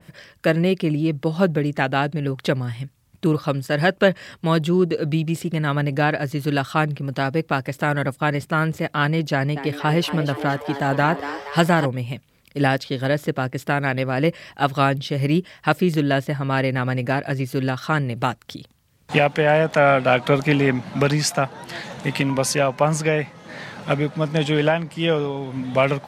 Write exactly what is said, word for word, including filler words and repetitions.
करने के लिए बहुत बड़ी तादाद में लोग जमा हैं। तुर्खम सरहद पर मौजूद बीबीसी के नामानिगार अजीजुल्लाह खान के मुताबिक पाकिस्तान और अफगानिस्तान से आने जाने के ख्वाहिशमंद अफराद की तादाद हज़ारों में है। इलाज की गरज से पाकिस्तान आने वाले अफगान शहरी हफीजुल्लाह से हमारे नामानिगार अजीजुल्लाह खान ने बात की। यहाँ पे आया था डॉक्टर के लिए, मरीज था, लेकिन बस यहाँ फंस गए। अभी हुकूमत ने जो ऐलान किया बॉर्डर